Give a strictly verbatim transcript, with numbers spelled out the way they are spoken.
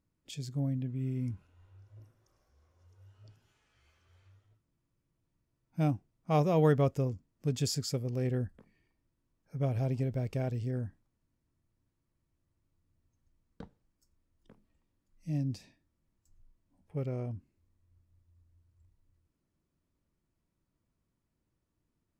which is going to be, oh, I'll, I'll worry about the logistics of it later, about how to get it back out of here. And put a